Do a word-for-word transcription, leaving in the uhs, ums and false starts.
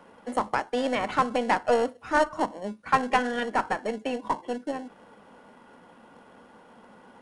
เป็นสองปาร์ตี้แหมทำเป็นแบบเออภาคของทางการกับแบบเป็นธีมของเพื่อนๆ